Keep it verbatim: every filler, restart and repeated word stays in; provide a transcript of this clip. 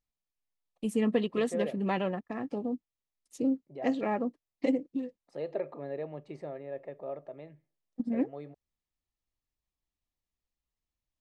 Hicieron Qué películas y la chévere. filmaron acá, todo. Sí, es Ya. raro. O sea, yo te recomendaría muchísimo venir acá a Ecuador también. O sea, es Ujú. muy,